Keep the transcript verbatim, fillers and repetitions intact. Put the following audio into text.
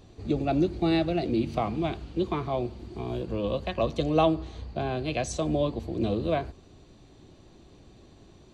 Dùng làm nước hoa với lại mỹ phẩm và nước hoa hồng, uh, rửa các lỗ chân lông và ngay cả son môi của phụ nữ các bạn.